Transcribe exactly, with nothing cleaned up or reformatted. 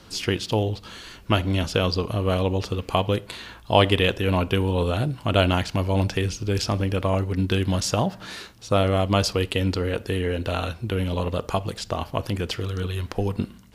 street stalls, making ourselves available to the public. I get out there and I do all of that. I don't ask my volunteers to do something that I wouldn't do myself. So uh, most weekends are out there and uh, doing a lot of that public stuff. I think that's really, really important.